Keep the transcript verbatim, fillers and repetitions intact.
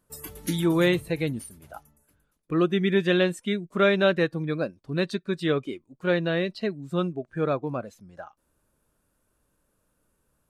비오에이 세계뉴스입니다. 볼로디미르 젤렌스키 우크라이나 대통령은 도네츠크 지역이 우크라이나의 최우선 목표라고 말했습니다.